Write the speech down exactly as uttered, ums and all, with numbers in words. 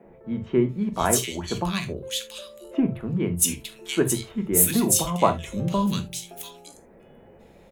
一千一百五十八亩，建成面积四十七点六八万平方米。